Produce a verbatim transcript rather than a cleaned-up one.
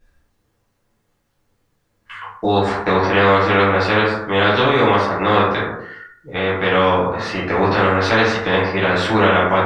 Uf, ¿te gustaría conocer los glaciares? Mira, yo vivo más al norte, eh, pero si te gustan los glaciares, sí tenés que ir al sur, a la